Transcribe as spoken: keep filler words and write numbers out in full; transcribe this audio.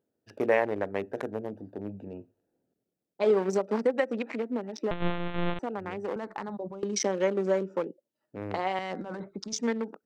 مشكلة يعني لمّا يتاخد منهم تلتمية جنيه. أيوه بالضبط، وهتبدأ تجيب حاجات ما لهاش لازمة، مثلًا إمم. عايزة أقول لك أنا موبايلي شغال وزي الفل، إمم. آآ ما باشتكيش منه ب